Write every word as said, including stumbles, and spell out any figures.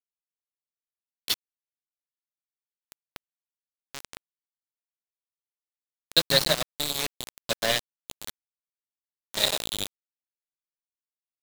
जैसे आपने ये बताया